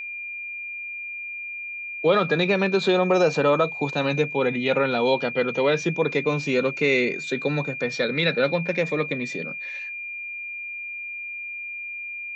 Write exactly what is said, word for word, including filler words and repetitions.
Bueno, técnicamente soy un hombre de acero ahora justamente por el hierro en la boca, pero te voy a decir por qué considero que soy como que especial. Mira, te voy a contar qué fue lo que me hicieron.